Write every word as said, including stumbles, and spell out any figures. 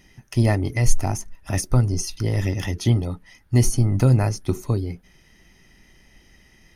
Kia mi estas, respondis fiere Reĝino, ne sin donas dufoje.